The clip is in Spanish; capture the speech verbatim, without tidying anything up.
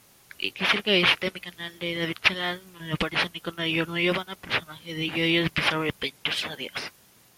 Y quisiera que visite mi canal de David Salad, donde aparece un icono de Giorno Giovanna, personaje de JoJo's Bizarre Adventures. Adiós.